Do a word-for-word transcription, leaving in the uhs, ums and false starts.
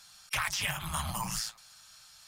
Gotcha Mumbles.